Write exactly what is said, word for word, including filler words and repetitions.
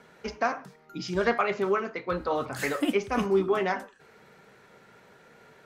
esta, y si no te parece buena te cuento otra, pero esta es muy buena.